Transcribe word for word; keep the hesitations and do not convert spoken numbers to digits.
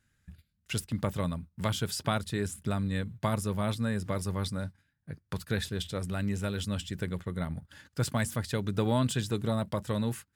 wszystkim patronom. Wasze wsparcie jest dla mnie bardzo ważne, jest bardzo ważne, jak podkreślę jeszcze raz, dla niezależności tego programu. Kto z Państwa chciałby dołączyć do grona patronów,